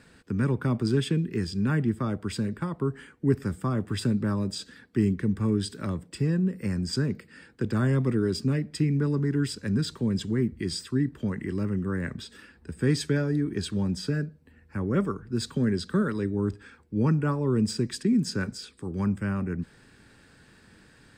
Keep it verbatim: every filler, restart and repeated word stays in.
The metal composition is ninety-five percent copper, with the five percent balance being composed of tin and zinc. The diameter is nineteen millimeters, and this coin's weight is three point one one grams. The face value is one cent. However, this coin is currently worth one dollar and sixteen cents for one pound. And